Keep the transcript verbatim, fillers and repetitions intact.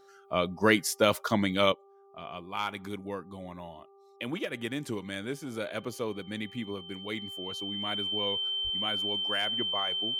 uh, great stuff coming up, uh, a lot of good work going on. And we got to get into it, man. This is an episode that many people have been waiting for, so we might as well, you might as well grab your Bible,